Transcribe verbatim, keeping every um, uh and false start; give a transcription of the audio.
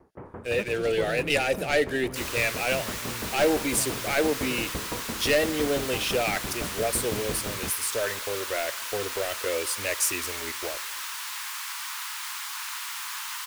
They, they really are. And yeah, I, I agree with you, Cam. I don't. I will be. I will be genuinely shocked if Russell Wilson is the starting quarterback for the Broncos next season, week one.